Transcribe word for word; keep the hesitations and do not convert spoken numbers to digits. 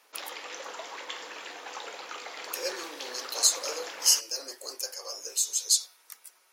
Quedé un momento asolado y sin darme cuenta cabal del suceso.